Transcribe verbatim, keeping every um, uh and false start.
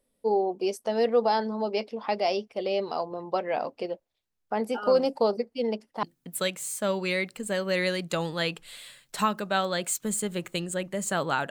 وبيستمروا بقى ان هما بياكلوا حاجة اي كلام او من بره او كده. فانتي Um, كونك وظيفتي انك تتعلمي. It's like so weird because I literally don't like talk about like specific things like this out loud.